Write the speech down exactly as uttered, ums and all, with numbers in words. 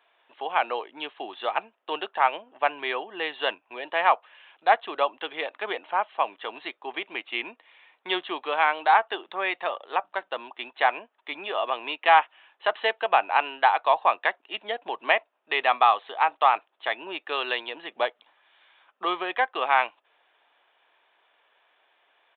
Thành phố Hà Nội như Phủ Doãn, Tôn Đức Thắng, Văn Miếu, Lê Duẩn, Nguyễn Thái Học đã chủ động thực hiện các biện pháp phòng chống dịch covid mười chín. Nhiều chủ cửa hàng đã tự thuê thợ lắp các tấm kính chắn, kính nhựa bằng mica, sắp xếp các bàn ăn đã có khoảng cách ít nhất một mét để đảm bảo sự an toàn, tránh nguy cơ lây nhiễm dịch bệnh. Đối với các cửa hàng